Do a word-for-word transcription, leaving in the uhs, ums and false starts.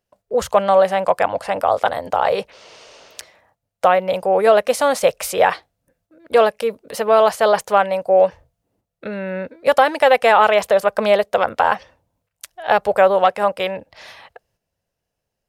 uskonnollisen kokemuksen kaltainen tai, tai niin kuin jollekin se on seksiä. Jollekin se voi olla sellaista vaan niin kuin, mm, jotain, mikä tekee arjesta just vaikka miellyttävämpää. Pukeutuu vaikka johonkin